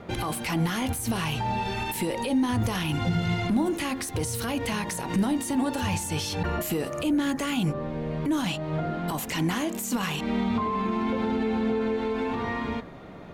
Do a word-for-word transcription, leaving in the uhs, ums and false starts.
Auf Kanal zwei. Für immer dein. Montags bis freitags ab neunzehn Uhr dreißig. Für immer dein. Neu. Auf Kanal zwei.